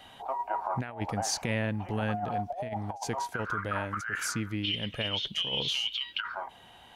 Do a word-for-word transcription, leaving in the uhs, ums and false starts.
Now we can scan, blend, and ping the six filter bands with C V and panel controls.